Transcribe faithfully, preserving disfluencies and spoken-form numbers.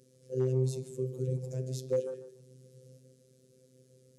La musique folklorique a disparu.